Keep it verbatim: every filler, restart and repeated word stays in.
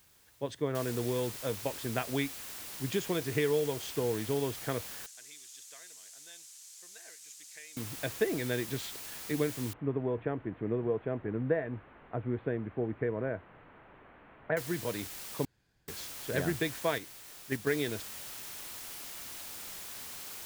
what's going on in the world of boxing that week. We just wanted to hear all those stories, all those kind of... And he was just dynamite. And then from there, it just became a thing. And then it just, it went from another world champion to another world champion. And then, as we were saying before we came on air, everybody comes to this. So every yeah. big fight, they bring in a